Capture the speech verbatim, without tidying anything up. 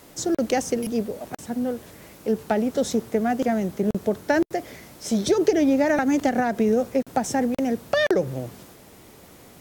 Eso es lo que hace el equipo, pasando el palito sistemáticamente. Lo importante, si yo quiero llegar a la meta rápido, es pasar bien el palo.